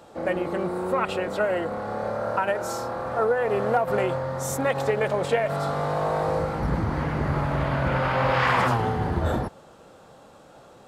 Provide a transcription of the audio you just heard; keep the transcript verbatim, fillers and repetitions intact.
then you can flash it through, and it's a really lovely, snickety little shift.